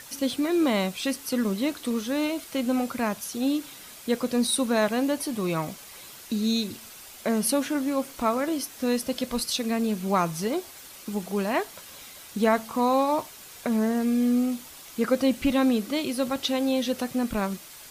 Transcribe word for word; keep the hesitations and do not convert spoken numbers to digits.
Jesteśmy my, wszyscy ludzie, którzy w tej demokracji jako ten suweren decydują. I social view of power jest, to jest takie postrzeganie władzy w ogóle jako, um, jako tej piramidy i zobaczenie, że tak naprawdę